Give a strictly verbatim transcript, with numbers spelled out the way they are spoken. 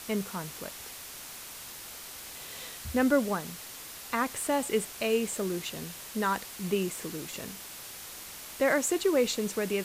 and conflict. Number one, access is a solution, not the solution. There are situations where the